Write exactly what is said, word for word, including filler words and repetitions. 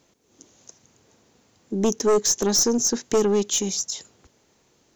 битва экстрасенсов первая часть